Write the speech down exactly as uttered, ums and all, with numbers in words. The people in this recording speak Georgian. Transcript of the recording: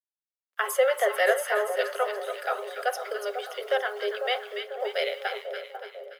ასევე დაწერა საორკესტრო მუსიკა, მუსიკას ფილმებისთვის და რამდენიმე ოპერეტა.